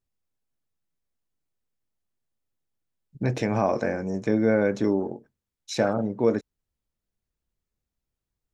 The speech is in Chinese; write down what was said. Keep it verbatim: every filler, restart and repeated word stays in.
那挺好的呀，你这个就想让你过得